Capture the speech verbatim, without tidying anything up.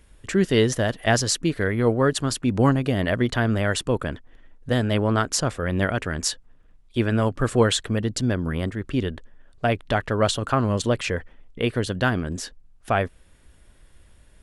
The truth is that, as a speaker, your words must be born again every time they are spoken. Then they will not suffer in their utterance, even though perforce committed to memory and repeated, like Doctor Russell Conwell's lecture, Acres of Diamonds, five